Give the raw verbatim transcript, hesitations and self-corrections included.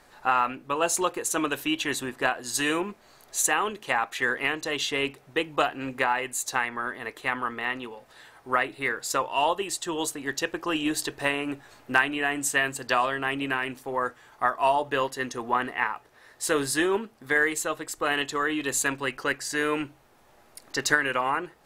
Um, but let's look at some of the features. We've got zoom, sound capture, anti-shake, big button, guides, timer, and a camera manual right here. So all these tools that you're typically used to paying ninety-nine cents, a dollar ninety-nine for are all built into one app. So zoom, very self-explanatory. You just simply click zoom to turn it on.